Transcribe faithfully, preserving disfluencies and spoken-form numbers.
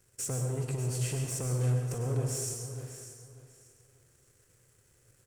Sabia que os times são aleatórios?